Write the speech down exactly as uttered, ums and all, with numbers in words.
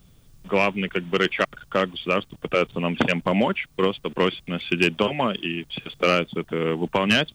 главный как бы рычаг, как государство пытается нам всем помочь, просто просит нас сидеть дома, и все стараются это выполнять.